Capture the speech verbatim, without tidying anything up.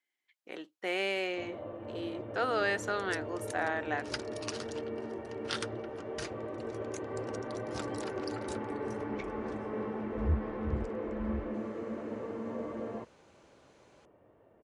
El té y todo eso me gusta, la